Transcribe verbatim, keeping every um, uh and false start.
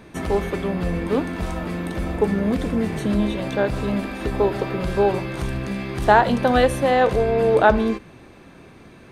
fofo do mundo. Ficou muito bonitinho, gente. Olha que lindo que ficou o topinho de bolo, tá? Então esse é o, a minha